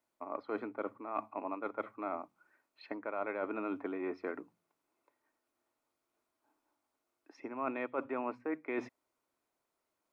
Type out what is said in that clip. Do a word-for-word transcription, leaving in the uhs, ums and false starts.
Association తరఫున మనందరి తరఫున శంకర్ ఆల్రెడీ అభినందనలు తెలియజేశాడు. సినిమా నేపథ్యం వస్తే కేసీ